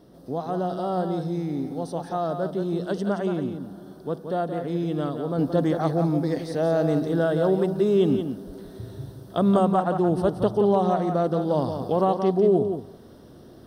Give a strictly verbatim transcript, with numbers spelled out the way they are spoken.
وعلى آله وصحابته أجمعين والتابعين ومن تبعهم بإحسان إلى يوم الدين. أما بعد، فاتقوا الله عباد الله وراقبوه